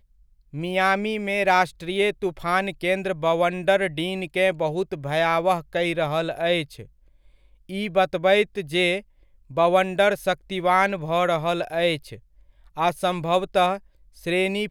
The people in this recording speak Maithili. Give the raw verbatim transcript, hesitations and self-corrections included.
मियामीमे राष्ट्रीय तूफान केन्द्र बवंडर डीनकेँ बहुत भयावह कहि रहल अछि, ई बतबैत जे बवण्डर शक्तिवान भऽ रहल अछि आ सम्भवतः श्रेणी